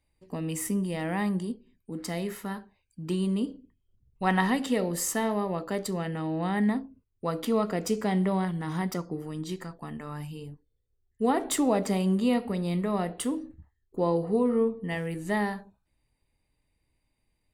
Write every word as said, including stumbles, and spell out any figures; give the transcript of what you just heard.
kwa misingi ya rangi, utaifa, dini. Wana haki ya usawa wakati wanaoana, wakiwa katika ndoa na hata kuvunjika kwa ndoa hiyo. Watu wataingia kwenye ndoa tu kwa uhuru na ridhaa